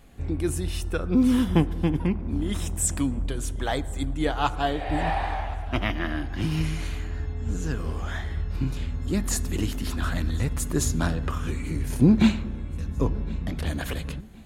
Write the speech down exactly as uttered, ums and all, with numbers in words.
Gesichtern. Nichts Gutes bleibt in dir erhalten. So, jetzt will ich dich noch ein letztes Mal prüfen. Oh, ein kleiner Fleck.